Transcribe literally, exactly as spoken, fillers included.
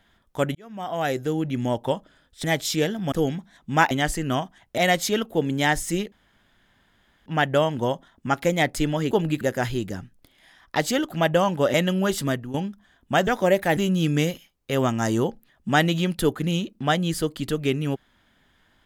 kod joma oa e dhoudi moko. Achiel thum ma e nyasino en achiel kuom nyasi madongo ma Kenya timo higa ka higa. Achiel kuom madongo en ng'wech maduong' madhokore ka dhi nyime e wang'ayo ma nigi mtokni manyiso kit ogendini